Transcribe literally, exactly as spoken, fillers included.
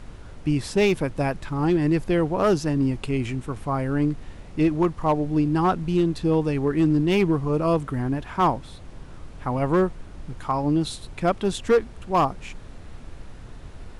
be safe at that time, and if there was any occasion for firing, it would probably not be until they were in the neighborhood of Granite House. However, the colonists kept a strict watch